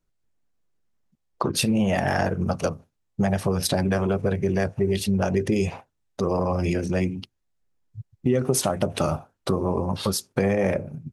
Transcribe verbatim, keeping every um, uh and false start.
कुछ नहीं यार, मतलब मैंने फुल स्टैक डेवलपर के लिए एप्लीकेशन डाली थी। तो ही वाज लाइक, ये कोई स्टार्टअप था, तो उस पे